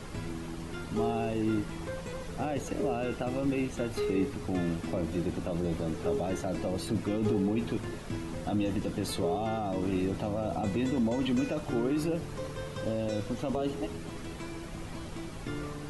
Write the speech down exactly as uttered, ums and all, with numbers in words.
Mas, ai, sei lá, eu tava meio insatisfeito com, com a vida que eu tava levando no trabalho, sabe? Tava sugando muito a minha vida pessoal e eu tava abrindo mão de muita coisa é, com o trabalho, né?